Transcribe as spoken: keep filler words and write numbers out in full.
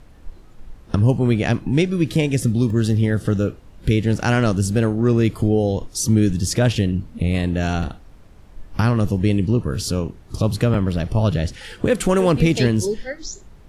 I'm hoping we get, maybe we can get some bloopers in here for the patrons. I don't know. This has been a really cool, smooth discussion, and uh, I don't know if there'll be any bloopers. So, Club Scum members, I apologize. We have twenty-one patrons. Bloopers?